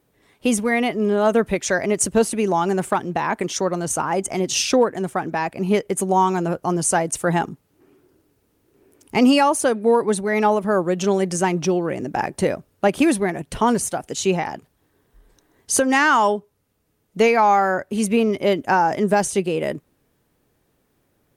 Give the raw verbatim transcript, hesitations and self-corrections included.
He's wearing it in another picture, and it's supposed to be long in the front and back and short on the sides, and it's short in the front and back, and it's long on the on the sides for him. And he also wore, was wearing all of her originally designed jewelry in the bag, too. Like, he was wearing a ton of stuff that she had. So now they are, he's being uh, investigated